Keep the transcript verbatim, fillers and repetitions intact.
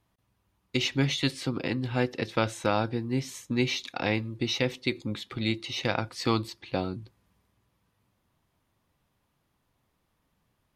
Ich möchte zum Inhalt etwas sagen, ist nicht ein beschäftigungspolitischer Aktionsplan.